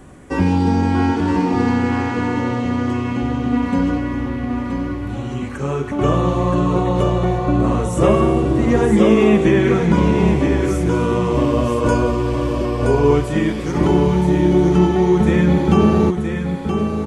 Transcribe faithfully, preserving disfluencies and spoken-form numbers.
Никогда назад я не вернусь, хоть и труден, труден, труден.